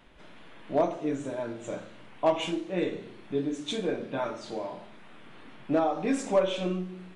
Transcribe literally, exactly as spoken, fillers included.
What is the answer? Option A, did the student dance well? Now this question